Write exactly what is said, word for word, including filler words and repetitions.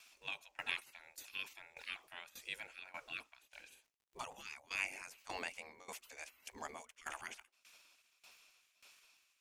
local productions, often outgross even Hollywood blockbusters. But why? Why has filmmaking moved to this remote part of Russia?